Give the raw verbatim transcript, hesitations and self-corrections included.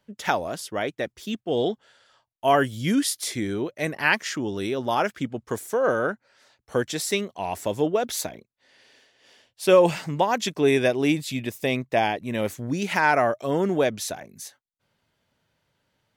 tell us, right, that people are used to, and actually a lot of people prefer purchasing off of a website. So logically, that leads you to think that, you know, if we had our own websites,